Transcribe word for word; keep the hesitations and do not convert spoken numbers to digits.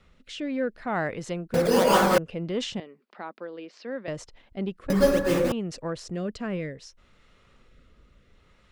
Make sure your car is in good working condition, properly serviced, and equipped with chains or snow tires.